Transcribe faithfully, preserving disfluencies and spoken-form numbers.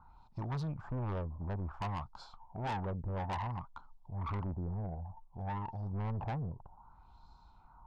It wasn't fear of Reddy Fox, or Redtail the Hawk, or Hooty the Owl, or Old Man Coyote.